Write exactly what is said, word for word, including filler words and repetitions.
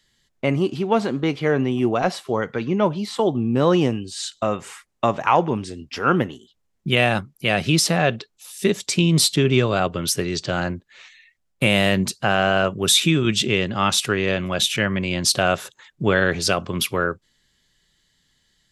And he, he wasn't big here in the U S for it, but, you know, he sold millions of, of albums in Germany. Yeah. Yeah. He's had fifteen studio albums that he's done, and uh, was huge in Austria and West Germany and stuff, where his albums were